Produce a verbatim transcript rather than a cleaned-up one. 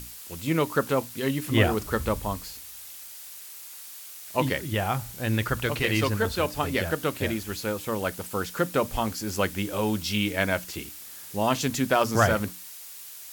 Well, do you know crypto? Are you familiar yeah. with CryptoPunks? Okay. Yeah, and the CryptoKitties. Okay, so CryptoPunks, yeah, yeah, CryptoKitties yeah. were sort of like the first. CryptoPunks is like the O G N F T. Launched in two thousand seven. Right.